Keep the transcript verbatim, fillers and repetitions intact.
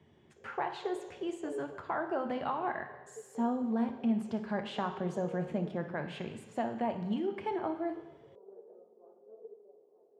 Precious pieces of cargo they are. So let Instacart shoppers overthink your groceries so that you can over...